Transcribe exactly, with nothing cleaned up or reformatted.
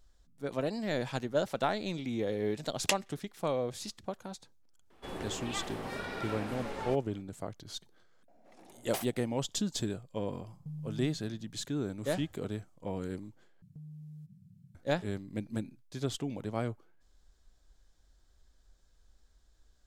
Hvordan øh, har det været for dig egentlig, øh, den der respons, du fik for sidste podcast? Jeg synes, det, det var enormt overvældende faktisk. Jeg, jeg gav mig også tid til det, og, og læse alle de beskeder, jeg nu ja. fik, og det. Og, øhm, ja. øhm, men, men det, der stod mig, det var jo,